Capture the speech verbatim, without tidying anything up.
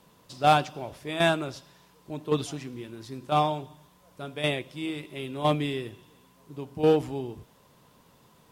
cidade, com Alfenas, com todo o sul de Minas. Então, também aqui, em nome do povo